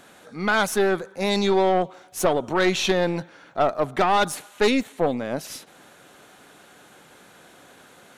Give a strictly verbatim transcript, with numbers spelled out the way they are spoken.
massive annual celebration uh, of God's faithfulness